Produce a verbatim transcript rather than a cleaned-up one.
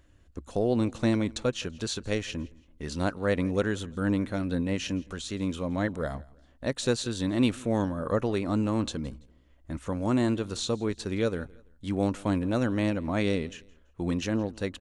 The cold and clammy touch of dissipation is not writing letters of burning condemnation proceedings on my brow. Excesses in any form are utterly unknown to me, and from one end of the subway to the other, you won't find another man of my age who in general takes